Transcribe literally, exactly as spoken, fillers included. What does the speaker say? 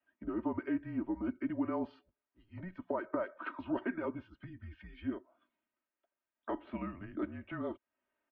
You know, if I'm Eddie, if I'm anyone else, you need to fight back, because right now this is P B C's year. Absolutely, and you do have